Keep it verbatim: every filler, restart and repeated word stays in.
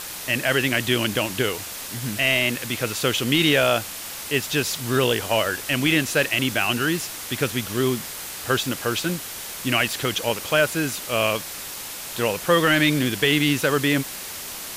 in everything I do and don't do. Mm-hmm. And because of social media, it's just really hard. And we didn't set any boundaries because we grew person to person. You know, I used to coach all the classes, uh, did all the programming, knew the babies that were being